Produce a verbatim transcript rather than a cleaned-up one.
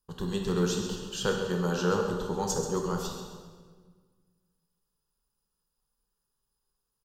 Quant au mythologique, chaque lieu majeur y trouvant sa biographie.